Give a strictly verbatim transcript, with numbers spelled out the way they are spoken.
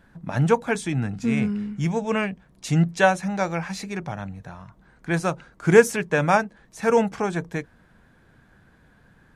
만족할 수 있는지 음. 이 부분을 진짜 생각을 하시길 바랍니다. 그래서 그랬을 때만 새로운 프로젝트에